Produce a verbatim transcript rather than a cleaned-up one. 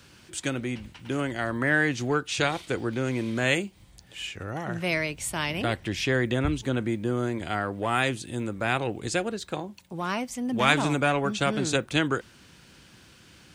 It's going to be doing our marriage workshop that we're doing in May. Sure are. Very exciting. Doctor Sherry Denham's going to be doing our Wives in the Battle. Is that what it's called? Wives in the Wives Battle. Wives in the Battle workshop mm-hmm. in September.